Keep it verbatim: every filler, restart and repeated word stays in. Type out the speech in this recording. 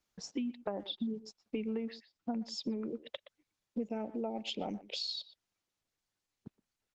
The seedbed needs to be loose and smooth without large lumps.